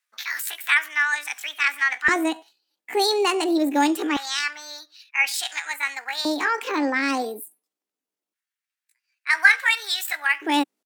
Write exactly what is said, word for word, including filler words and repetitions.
six thousand dollars, a three thousand dollars deposit, claimed then that he was going to Miami, or a shipment was on the way, all kind of lies. At one point, he used to work with